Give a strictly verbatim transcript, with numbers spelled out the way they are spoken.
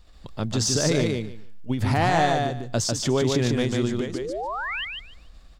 I'm just, I'm just saying, saying, we've had a situation, situation in Major League Baseball.